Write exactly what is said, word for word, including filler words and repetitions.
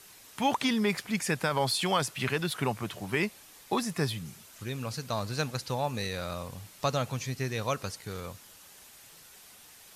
pour qu'il m'explique cette invention inspirée de ce que l'on peut trouver aux États-Unis. Je voulais me lancer dans un deuxième restaurant, mais euh, pas dans la continuité des rôles parce que